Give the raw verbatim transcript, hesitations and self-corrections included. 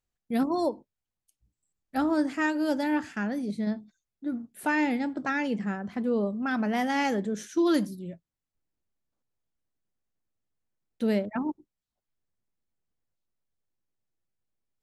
然后，然后他哥哥在那儿喊了几声，就发现人家不搭理他，他就骂骂咧咧的就说了几句。对，然后